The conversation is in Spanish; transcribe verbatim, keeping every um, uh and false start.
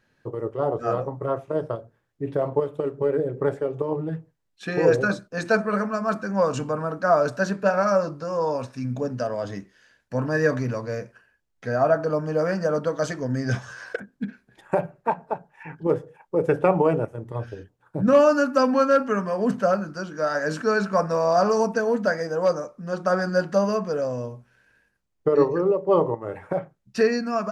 Pero claro, si vas a Claro. comprar fresas y te han puesto el, pue- el precio al doble, Sí, joder, estas, estas, por ejemplo, además tengo en supermercado. Estas he pagado dos cincuenta o algo así, por medio kilo, que, que ahora que lo miro bien ya lo tengo casi comido. pues, pues están buenas entonces. No, no están buenas, pero me gustan. Entonces, ca- es que es cuando algo te gusta que dices, bueno, no está bien del todo, pero... y- Pero yo lo puedo comer. sí, no,